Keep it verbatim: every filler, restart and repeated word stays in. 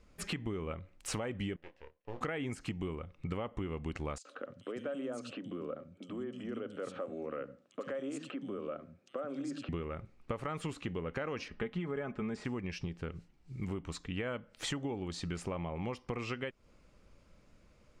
По-немецки было «цвайбир», по-украински было «два пива, будь ласка». По-итальянски было «дуэ бирра пер фаворе», по-корейски было, по-английски было, по-французски было. Короче, какие варианты на сегодняшний-то выпуск? Я всю голову себе сломал. Может, поразжигать...